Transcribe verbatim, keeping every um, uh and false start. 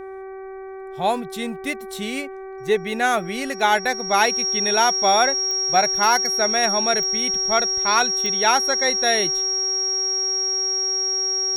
हम चिन्तित छी जे बिना व्हील गार्डक बाइक किनला पर बरखाक समय हमर पीठ पर थाल छिड़िया सकैत अछि।